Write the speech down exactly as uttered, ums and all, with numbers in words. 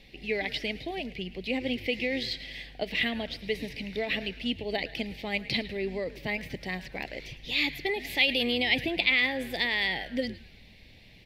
You're actually employing people. Do you have any figures of how much the business can grow, how many people that can find temporary work thanks to TaskRabbit? Yeah, it's been exciting. You know, I think as uh, the